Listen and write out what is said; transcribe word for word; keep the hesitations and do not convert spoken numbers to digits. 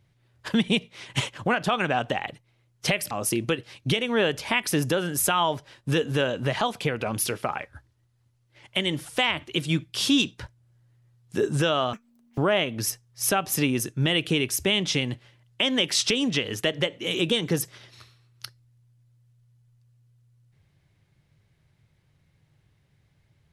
I mean, we're not talking about that tax policy, but getting rid of taxes doesn't solve the, the, the healthcare dumpster fire. And in fact, if you keep the, the regs, subsidies, Medicaid expansion, and the exchanges, that, that again, because